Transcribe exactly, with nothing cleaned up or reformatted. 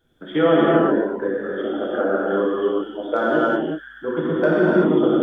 Lo que se está haciendo